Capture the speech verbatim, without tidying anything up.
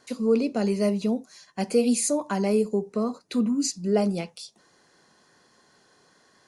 Survolé par les avions atterrissant à l'aéroport Toulouse-Blagnac.